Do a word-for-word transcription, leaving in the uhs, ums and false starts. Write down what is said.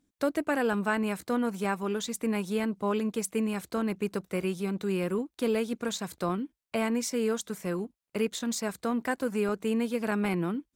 τότε παραλαμβάνει αυτόν ο διάβολος εις την Αγίαν Πόλην και στείνει αυτόν επί το πτερίγιον του ιερού και λέγει προς αυτόν: «Εάν είσαι Υιός του Θεού, ρίψον σε αυτόν κάτω, διότι είναι γεγραμμένον,